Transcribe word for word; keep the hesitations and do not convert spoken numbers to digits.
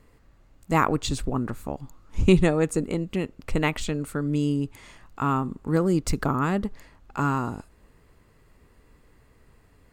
that which is wonderful. You know, it's an intimate connection for me, um, really to God, uh,